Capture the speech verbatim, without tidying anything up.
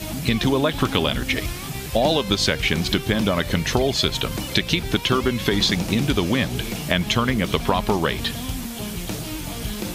into electrical energy. All of the sections depend on a control system to keep the turbine facing into the wind and turning at the proper rate.